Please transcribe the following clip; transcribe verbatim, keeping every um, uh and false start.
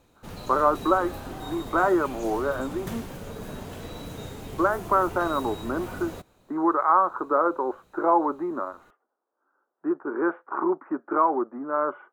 Waaruit blijkt wie bij hem horen en wie niet. Blijkbaar zijn er nog mensen die worden aangeduid als trouwe dienaars. Dit restgroepje trouwe dienaars